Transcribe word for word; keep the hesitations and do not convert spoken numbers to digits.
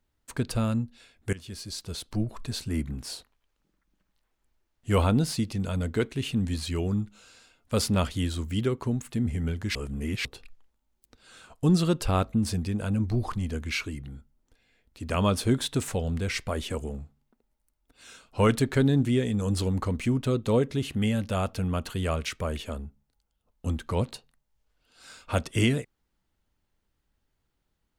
aufgetan, welches ist das Buch des Lebens. Johannes sieht in einer göttlichen Vision, was nach Jesu Wiederkunft im Himmel geschrieben ist. Unsere Taten sind in einem Buch niedergeschrieben, die damals höchste Form der Speicherung. Heute können wir in unserem Computer deutlich mehr Datenmaterial speichern. Und Gott? Hat er